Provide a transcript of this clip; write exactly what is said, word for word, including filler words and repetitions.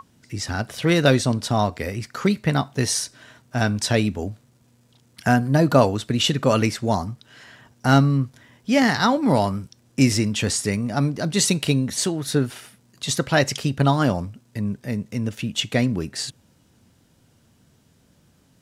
He's had three of those on target. He's creeping up this um, table. Um, no goals, but he should have got at least one. Um, yeah, Almiron is interesting. I'm, I'm just thinking sort of just a player to keep an eye on in, in, in the future game weeks.